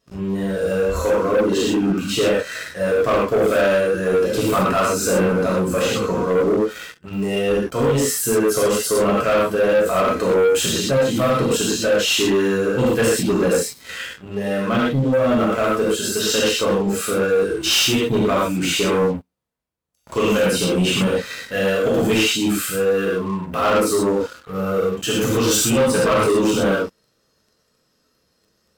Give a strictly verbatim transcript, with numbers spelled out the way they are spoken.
horror, jeżeli lubicie pulpowe, takie fantasy z elementami właśnie horroru, to jest coś, co naprawdę warto przeczytać i warto przeczytać od deski do deski. Mike Mignola naprawdę przez te sześć tomów świetnie bawił się konwencją. Mieliśmy opowieści w bardzo, czy wykorzystujące bardzo różne